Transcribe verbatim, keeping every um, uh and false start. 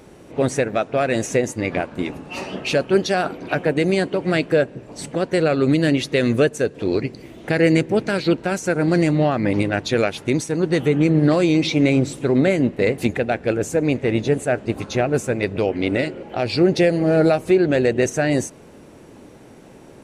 conservatoare în sens negativ. Și atunci Academia tocmai că scoate la lumină niște învățături care ne pot ajuta să rămânem oameni în același timp, să nu devenim noi înșine instrumente, fiindcă dacă lăsăm inteligența artificială să ne domine, ajungem la filmele de science